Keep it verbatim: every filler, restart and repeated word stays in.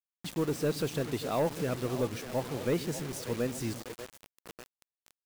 Ich wurde es selbstverständlich auch, wir haben darüber gesprochen, welches Instrument Sie